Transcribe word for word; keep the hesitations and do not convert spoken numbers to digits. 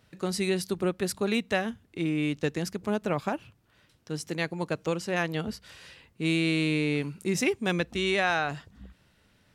consigues tu propia escuelita y te tienes que poner a trabajar. Entonces tenía como catorce años y, y sí, me metí a,